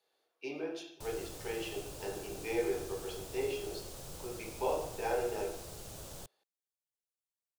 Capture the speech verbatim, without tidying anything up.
Image registration and invariant representations could be both done in a